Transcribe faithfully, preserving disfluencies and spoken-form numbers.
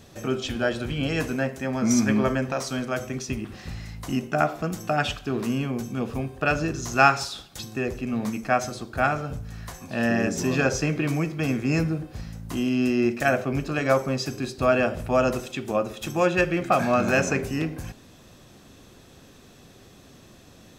produtividade do vinhedo, né? Que tem umas uhum. regulamentações lá que tem que seguir. E tá fantástico o teu vinho, meu, foi um prazerzaço te ter aqui no Mi Casa Su Casa. É, seja sempre muito bem-vindo. E, cara, foi muito legal conhecer tua história fora do futebol. Do futebol já é bem famosa, essa aqui